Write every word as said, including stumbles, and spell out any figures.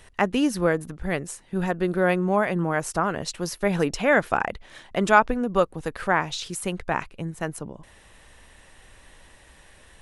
At these words the prince, who had been growing more and more astonished, was fairly terrified, and dropping the book with a crash, he sank back insensible.